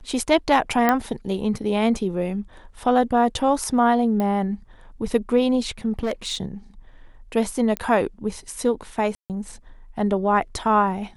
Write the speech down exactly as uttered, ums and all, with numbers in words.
She stepped out triumphantly into the ante-room, followed by a tall smiling man with a greenish complexion, dressed in a coat with silk facings and a white tie.